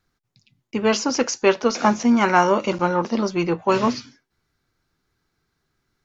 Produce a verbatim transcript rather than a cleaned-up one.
Diversos expertos han señalado el valor de los videojuegos